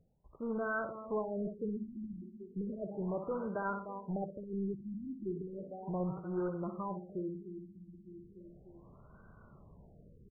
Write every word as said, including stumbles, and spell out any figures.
ꯁꯤꯅ ꯁ꯭ꯋꯥꯏꯟꯁꯤꯡ ꯃꯍꯥꯛꯀꯤ ꯃꯇꯨꯡꯗ ꯃꯄꯥꯟꯒꯤ ꯃꯟꯇ꯭ꯔꯤ ꯑꯣꯏꯅ ꯍꯥꯞꯈꯤ꯫